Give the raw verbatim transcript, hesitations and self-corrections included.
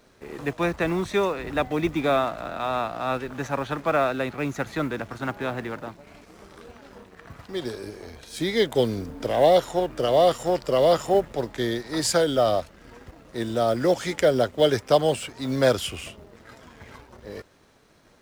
Después de este anuncio, la política a, a desarrollar para la reinserción de las personas privadas de libertad. Mire, sigue con trabajo, trabajo, trabajo, porque esa es la, es la lógica en la cual estamos inmersos.